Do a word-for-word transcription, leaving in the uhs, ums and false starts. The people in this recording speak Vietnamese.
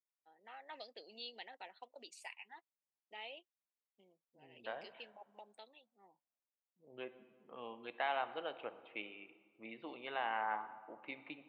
ờ, nó nó vẫn tự nhiên mà nó gọi là không có bị sạn á. Đấy. Ừ, gọi là giống Đấy. kiểu phim bom bom tấn ấy. Ờ. Người ờ, người ta làm rất là chuẩn, vì ví dụ như là bộ phim kinh